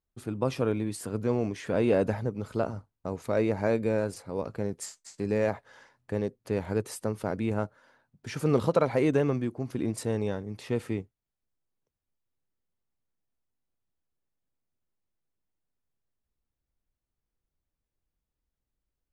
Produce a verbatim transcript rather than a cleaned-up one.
في البشر اللي بيستخدمه، مش في اي اداة احنا بنخلقها او في اي حاجة، سواء كانت سلاح، كانت حاجة تستنفع بيها. بشوف ان الخطر الحقيقي دايما بيكون في الانسان. يعني انت شايف ايه؟